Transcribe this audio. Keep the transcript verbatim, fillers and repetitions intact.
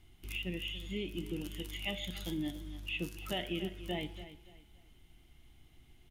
Шәара шәзы игәырӷьаҽҳәашаханы шәыгәқәа ирықәтәааит.